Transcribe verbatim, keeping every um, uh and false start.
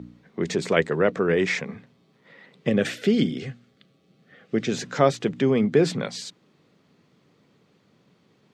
which is like a reparation, and a fee, which is the cost of doing business.